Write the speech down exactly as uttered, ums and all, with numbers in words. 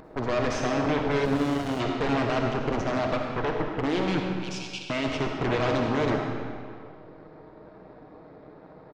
O Alessandro, ele foi mandado de prisão por outro crime, frente ao Tribunal do Júri.